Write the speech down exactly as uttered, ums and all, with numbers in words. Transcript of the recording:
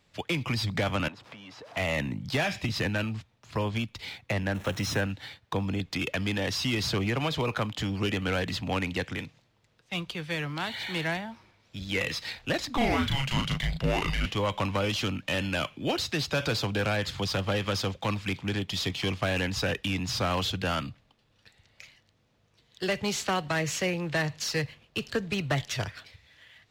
for inclusive governance, peace, and justice, and non-profit and non-partisan community. I mean, uh, C S O. You're most welcome to Radio Mirai this morning, Jacqueline. Thank you very much, Miraya. Yes. Let's go on to, to, to, to our conversation. And uh, what's the status of the rights for survivors of conflict related to sexual violence uh, in South Sudan? Let me start by saying that uh, it could be better.